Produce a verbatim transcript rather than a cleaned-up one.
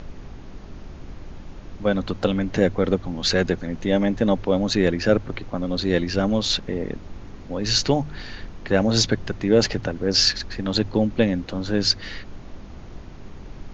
Bueno, totalmente de acuerdo con usted. Definitivamente no podemos idealizar porque cuando nos idealizamos, eh, como dices tú, creamos expectativas que tal vez si no se cumplen, entonces